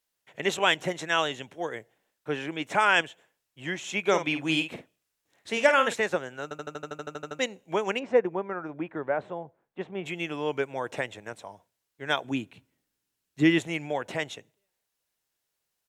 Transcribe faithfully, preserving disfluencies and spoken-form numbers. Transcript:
And this is why intentionality is important, because there's going to be times you're she going to be weak. So you got to understand something. When, when he said the women are the weaker vessel, just means you need a little bit more attention. That's all. You're not weak. You just need more attention.